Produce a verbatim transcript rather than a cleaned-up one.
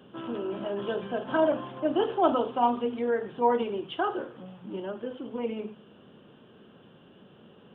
And just a kind of, you know, this is one of those songs that you're exhorting each other. You know, this is when you